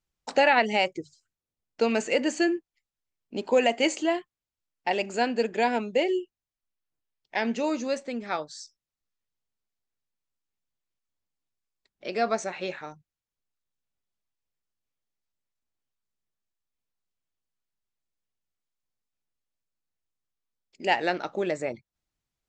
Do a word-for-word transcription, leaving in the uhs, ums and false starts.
مخترع الهاتف: توماس إديسون، نيكولا تسلا، ألكسندر جراهام بيل، أم جورج ويستنج هاوس. إجابة صحيحة. لا، لن أقول ذلك.